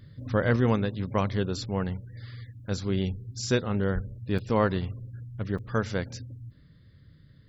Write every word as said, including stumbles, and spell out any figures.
for everyone that you've brought here this morning as we sit under the authority of your perfect